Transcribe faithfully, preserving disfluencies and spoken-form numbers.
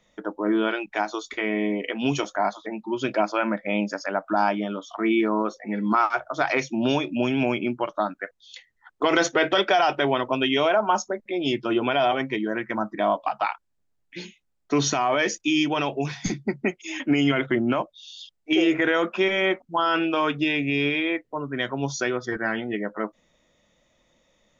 que te puede ayudar en casos que, en muchos casos, incluso en casos de emergencias, en la playa, en los ríos, en el mar. O sea, es muy, muy, muy importante. Con respecto al karate, bueno, cuando yo era más pequeñito, yo me la daba en que yo era el que más tiraba patada. Tú sabes, y bueno, un niño al fin, ¿no? Y creo que cuando llegué, cuando tenía como seis o siete años, llegué a